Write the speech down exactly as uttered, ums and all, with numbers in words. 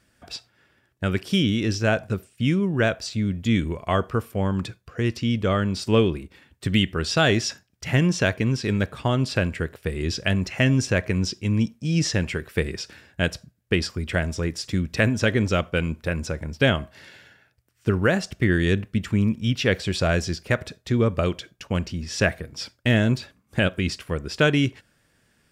Now the key is that the few reps you do are performed pretty darn slowly. To be precise, ten seconds in the concentric phase and ten seconds in the eccentric phase. That basically translates to ten seconds up and ten seconds down. The rest period between each exercise is kept to about twenty seconds. And, at least for the study,